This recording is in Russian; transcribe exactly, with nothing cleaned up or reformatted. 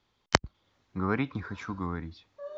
говорить не хочу говорить